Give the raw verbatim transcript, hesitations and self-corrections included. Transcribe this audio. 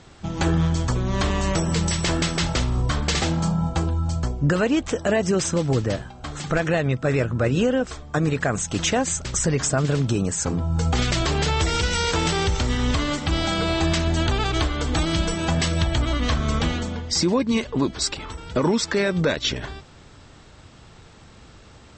Говорит Радио Свобода. В программе «Поверх барьеров» «Американский час» с Александром Генисом. Сегодня в выпуске. Русская дача.